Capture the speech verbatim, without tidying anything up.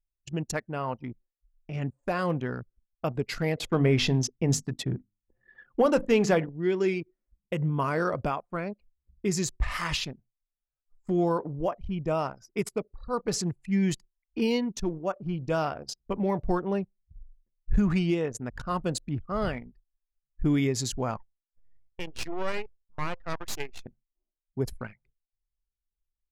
Management Technology and founder of the Transformations Institute. One of the things I really admire about Frank is his passion for what he does. It's the purpose infused into what he does, but more importantly, who he is and the confidence behind who he is as well. Enjoy my conversation with Frank.